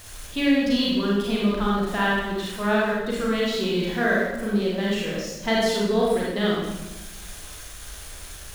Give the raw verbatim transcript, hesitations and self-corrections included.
Here indeed one came upon the fact which forever differentiated her from the adventuress, had Sir Wilfrid known.